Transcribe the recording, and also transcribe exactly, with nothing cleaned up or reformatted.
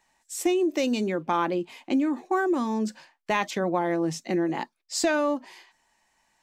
Same thing in your body and your hormones, that's your wireless internet. So